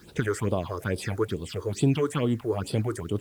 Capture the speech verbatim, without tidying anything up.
这就说到哈，在前不久的时候，新州教育部啊，前不久就